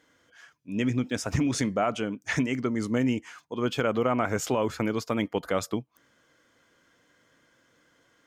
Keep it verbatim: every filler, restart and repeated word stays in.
Nevyhnutne sa nemusím báť, že niekto mi zmení od večera do rána heslo a už sa nedostanem k podcastu.